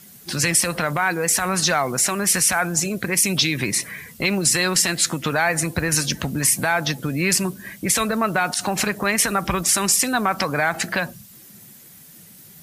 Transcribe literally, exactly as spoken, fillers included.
em seu trabalho, as salas de aula são necessárias e imprescindíveis em museus, centros culturais, empresas de publicidade e turismo e são demandados com frequência na produção cinematográfica